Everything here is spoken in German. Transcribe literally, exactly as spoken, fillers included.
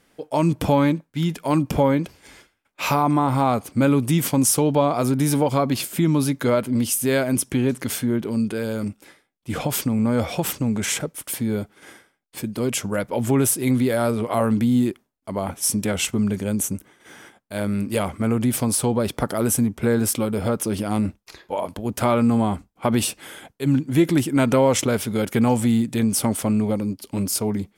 on point, Beat on point, hammerhart. Melodie von Sober. Also diese Woche habe ich viel Musik gehört und mich sehr inspiriert gefühlt und äh, die Hoffnung, neue Hoffnung geschöpft für, für deutsche Rap. Obwohl es irgendwie eher so R and B, aber es sind ja schwimmende Grenzen. Ähm, ja, Melodie von Sober. Ich packe alles in die Playlist, Leute, hört's euch an. Boah, brutale Nummer. Habe ich im, wirklich in der Dauerschleife gehört, genau wie den Song von Nougat und, und Soli.